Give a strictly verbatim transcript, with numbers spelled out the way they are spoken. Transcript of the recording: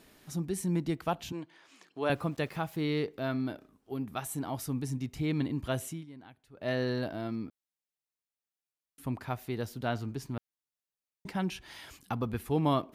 so ein bisschen mit dir quatschen, woher kommt der Kaffee ähm, und was sind auch so ein bisschen die Themen in Brasilien aktuell ähm, vom Kaffee, dass du da so ein bisschen was kannst. Aber bevor wir